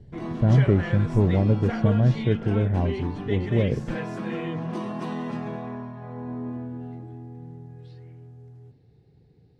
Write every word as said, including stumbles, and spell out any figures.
Foundation for one of the semicircular houses was laid.